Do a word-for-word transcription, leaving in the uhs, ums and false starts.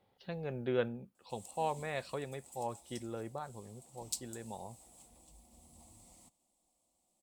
แค่เงินเดือนของพ่อแม่เขายังไม่พอกินเลยบ้านผมยังไม่พอกินเลยหมอ